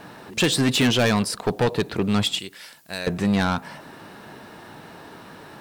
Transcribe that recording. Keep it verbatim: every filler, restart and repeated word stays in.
przezwyciężając kłopoty, trudności dnia